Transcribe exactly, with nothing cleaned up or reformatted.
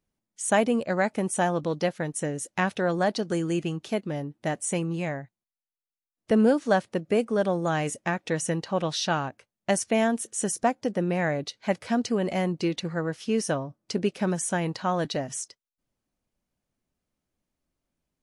citing irreconcilable differences after allegedly leaving Kidman that same year. The move left the Big Little Lies actress in total shock, as fans suspected the marriage had come to an end due to her refusal to become a Scientologist.